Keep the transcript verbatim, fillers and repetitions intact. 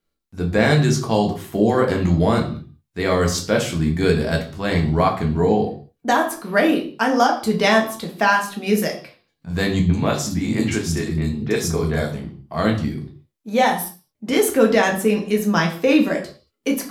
The band is called four and one. They are especially good at playing rock and roll. That's great. I love to dance to fast music. Then you must be interested in disco dancing, aren't you? Yes, disco dancing is my favorite. It's